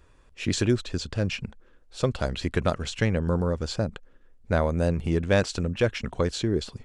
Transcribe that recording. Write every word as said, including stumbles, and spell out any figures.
She seduced his attention. Sometimes he could not restrain a murmur of assent. Now and then he advanced an objection quite seriously.